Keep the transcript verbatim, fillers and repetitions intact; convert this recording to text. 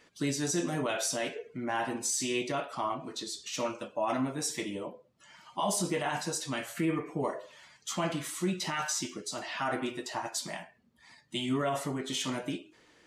please visit my website, madden c a dot com, which is shown at the bottom of this video. Also get access to my free report, twenty free tax secrets on how to beat the tax man, the U R L for which is shown at the